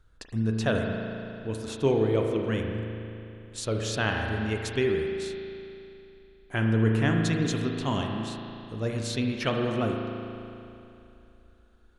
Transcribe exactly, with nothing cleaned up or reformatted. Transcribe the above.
In the telling was the story of the ring, so sad in the experience, and the recountings of the times that they had seen each other of late.